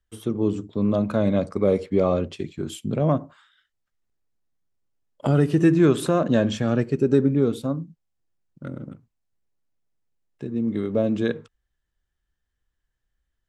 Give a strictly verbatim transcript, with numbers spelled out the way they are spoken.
postür bozukluğundan kaynaklı belki bir ağrı çekiyorsundur ama hareket ediyorsa yani şey hareket edebiliyorsan e, dediğim gibi bence